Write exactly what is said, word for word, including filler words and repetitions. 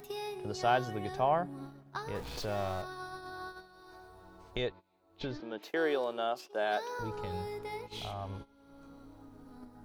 to the sides of the guitar. It uh, it is material enough that we can um,